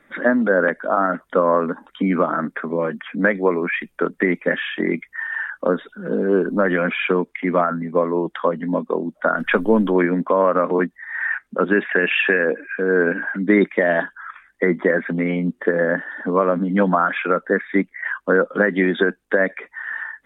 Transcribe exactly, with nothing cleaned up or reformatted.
Az emberek által kívánt vagy megvalósított békesség az ö, nagyon sok kívánnivalót hagy maga után. Csak gondoljunk arra, hogy az összes ö, béke egyezményt ö, valami nyomásra teszik, a legyőzöttek